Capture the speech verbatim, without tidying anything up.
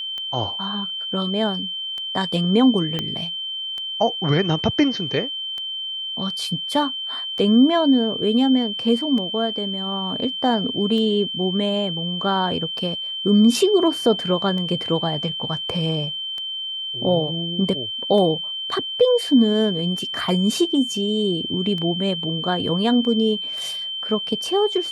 어, 아, 그러면 나 냉면 고를래. 어, 왜? 난 팥빙수인데? 어, 진짜? 냉면은, 왜냐면 계속 먹어야 되면 일단 우리 몸에 뭔가 이렇게 음식으로서 들어가는 게 들어가야 될 것 같아. 어, 근데, 오, 어, 팥빙수는 왠지 간식이지 우리 몸에 뭔가 영양분이 그렇게 채워줄